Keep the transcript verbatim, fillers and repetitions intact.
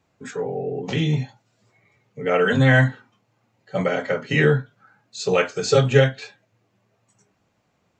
Control V. We got her in there. Come back up here, select the subject.